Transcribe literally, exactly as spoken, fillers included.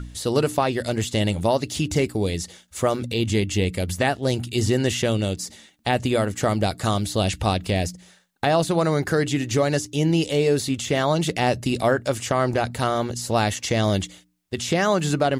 solidify your understanding of all the key takeaways from A J Jacobs. That link is in the show notes at theartofcharm.com slash podcast. I also want to encourage you to join us in the A O C Challenge at theartofcharm.com slash challenge. The challenge is about